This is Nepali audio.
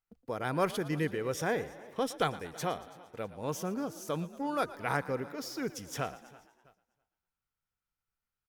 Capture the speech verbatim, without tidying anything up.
परामर्श दिने व्यवसाय फस्टाउँदैछ र मसँग सम्पूर्ण ग्राहकहरूको सूची छ।